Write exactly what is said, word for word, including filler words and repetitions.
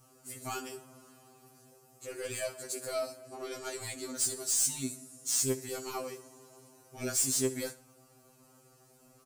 vipande ukiangalia katika maulama wengi wanasema si shepu ya mawe wala si shepu ya